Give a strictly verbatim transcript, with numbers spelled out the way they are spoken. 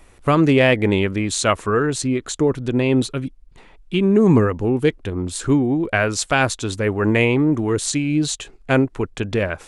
From the agony of these sufferers he extorted the names of innumerable victims who, as fast as they were named, were seized and put to death.